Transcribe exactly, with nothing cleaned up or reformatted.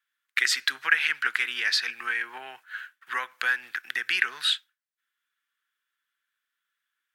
Que si tú, por ejemplo, querías el nuevo rock band de Beatles,